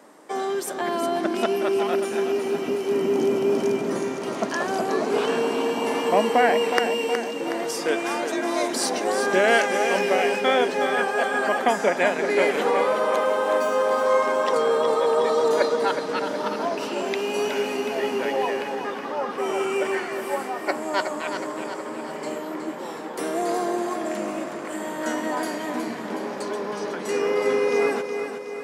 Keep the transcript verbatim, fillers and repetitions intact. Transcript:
Come back, back, back. Sit. Stare. Come back. I can't go down the curve.